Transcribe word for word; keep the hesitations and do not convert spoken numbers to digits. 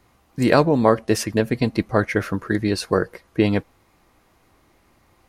The album marked a significant departure from previous work, being a